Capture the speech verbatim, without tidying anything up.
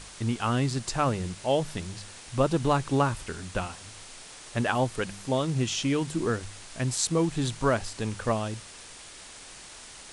In the eyes Italian all things but a black laughter died. And Alfred flung his shield to earth, and smote his breast, and cried,